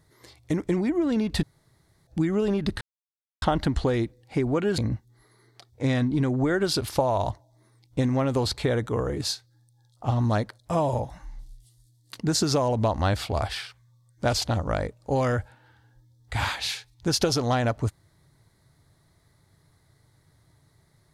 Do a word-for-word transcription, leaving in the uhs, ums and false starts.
And and we really need to we really need to contemplate, hey, what is, and you know, where does it fall in one of those categories? Um, like, oh, this is all about my flesh. That's not right. Or, gosh, this doesn't line up with